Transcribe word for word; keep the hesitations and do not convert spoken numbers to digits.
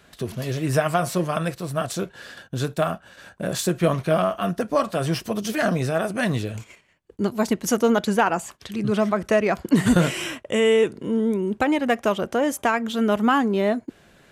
No jeżeli zaawansowanych, to znaczy, że ta szczepionka antyportas już pod drzwiami, zaraz będzie. No właśnie, co to znaczy zaraz, czyli duża bakteria. Panie redaktorze, to jest tak, że normalnie